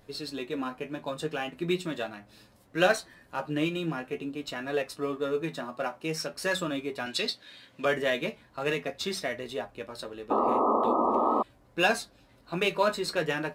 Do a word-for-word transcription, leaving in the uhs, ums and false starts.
Services लेके market में कौन से क्लाइंट के बीच में जाना है। प्लस आप नई नई मार्केटिंग के चैनल एक्सप्लोर करोगे जहां पर आपके सक्सेस होने के चांसेस बढ़ जाएंगे अगर एक अच्छी स्ट्रैटेजी आपके पास अवेलेबल है तो। प्लस हमें एक और चीज़ का ध्यान रखना